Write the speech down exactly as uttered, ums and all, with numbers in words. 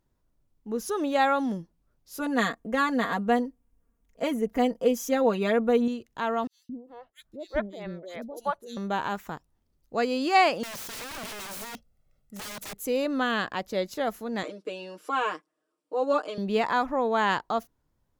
Bosom yi ara mu so na Ghana aban edzi kan ehyia wɔ yareba yi ara ho repembrɛ bɔtamba afa. Wɔyeyɛɛ nsɛm tee maa akyerɛkyerɛfo na mpanyimfo a wɔwɔ mbea ahorow a